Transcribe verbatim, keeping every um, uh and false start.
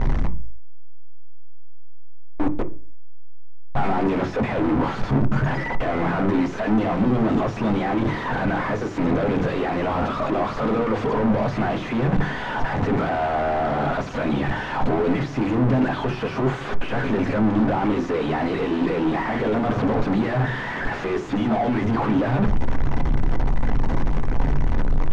انا عندي نفس الحلم برضه. يعني حد يسالني عموما اصلا، يعني انا حاسس ان دوله، يعني لو هتخ... لو اختار دوله في اوروبا اصلا اعيش فيها هتبقى اسبانيا. ونفسي جدا اخش اشوف شكل الكامب ده عامل ازاي. يعني الحاجه اللي انا ارتبطت بيها في سنين عمري دي كلها